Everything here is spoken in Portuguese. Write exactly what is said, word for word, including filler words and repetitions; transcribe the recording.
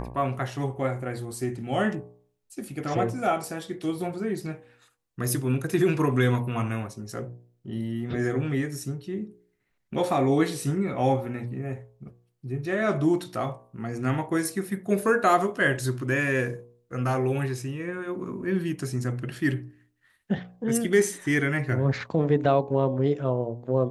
Tipo, ah, um cachorro corre atrás de você e te morde, você fica Sim. traumatizado, você acha que todos vão fazer isso, né? Mas, tipo, nunca tive um problema com um anão, assim, sabe? E, mas era um Uhum. medo, assim, que... Igual eu falo, hoje, sim, óbvio, né? Que, é, a gente já é adulto e tal, mas não é uma coisa que eu fico confortável perto. Se eu puder andar longe, assim, eu, eu, eu evito, assim, sabe? Eu prefiro. Mas que besteira, né, cara? Vamos convidar alguma, ami- algum